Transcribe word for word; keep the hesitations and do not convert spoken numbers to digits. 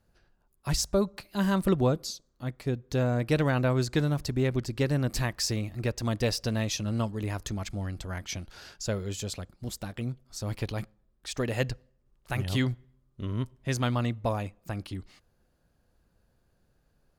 I spoke a handful of words. I could uh, get around. I was good enough to be able to get in a taxi and get to my destination and not really have too much more interaction. So it was just like, mustarim. So I could like, straight ahead. Thank yeah. you. Mm-hmm. Here's my money. Bye. Thank you.